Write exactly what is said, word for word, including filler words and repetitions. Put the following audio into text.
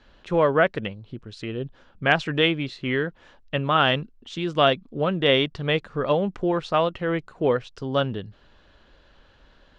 To our reckoning, he proceeded. Master Davy's here, and mine, she's like one day to make her own poor solitary course to London.